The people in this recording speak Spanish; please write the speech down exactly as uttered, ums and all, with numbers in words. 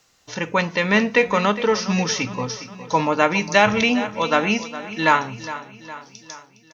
frecuentemente con otros músicos, como David Darling o David Lang.